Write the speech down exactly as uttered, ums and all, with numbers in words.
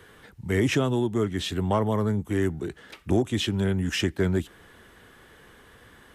İç Anadolu bölgesinin, Marmara'nın doğu kesimlerinin yükseklerindeki